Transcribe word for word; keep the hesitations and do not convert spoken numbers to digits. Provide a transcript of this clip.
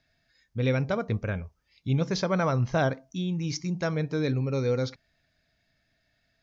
Me levantaba temprano y no cesaban avanzar indistintamente del número de horas